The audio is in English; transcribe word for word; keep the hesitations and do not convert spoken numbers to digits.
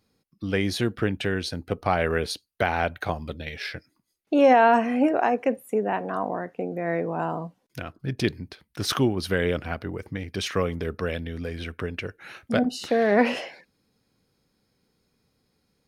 laser printers and papyrus, bad combination. Yeah, I could see that not working very well. No, it didn't. The school was very unhappy with me destroying their brand new laser printer. But I'm sure.